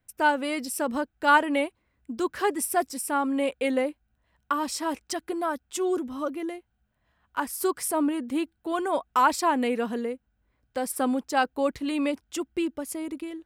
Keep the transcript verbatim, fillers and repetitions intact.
दस्तावेजसभक कारणेँ दुखद सच सामने अयलै, आशा चकनाचूर भऽ गेलै, आ सुख समृद्धिक कोनो आशा नहि रहलै तँ समूचा कोठलीमे चुप्पी पसरि गेल।